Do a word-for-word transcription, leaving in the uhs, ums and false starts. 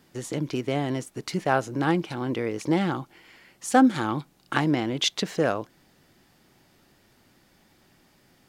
as empty then as the two thousand nine calendar is now, somehow I managed to fill.